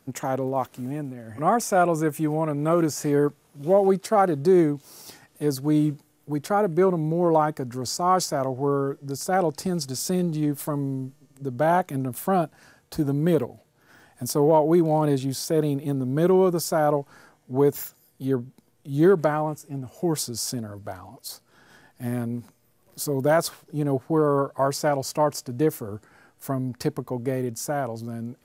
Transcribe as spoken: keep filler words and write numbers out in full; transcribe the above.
and try to lock you in there. In our saddles, if you want to notice here, what we try to do is we we try to build them more like a dressage saddle, where the saddle tends to send you from the back and the front to the middle. And so what we want is you sitting in the middle of the saddle with your your balance in the horse's center of balance. And so that's, you know, where our saddle starts to differ from typical gaited saddles. And